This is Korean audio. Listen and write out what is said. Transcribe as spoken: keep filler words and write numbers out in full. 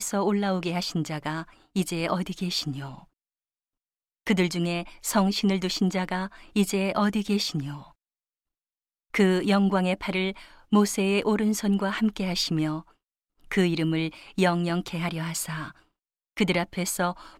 하늘에서 올라오게 하신 자가 이제 어디 계시뇨? 그들 중에 성신을 두신 자가 이제 어디 계시뇨? 그 영광의 팔을 모세의 오른손과 함께 하시며 그 이름을 영영케 하려 하사 그들 앞에서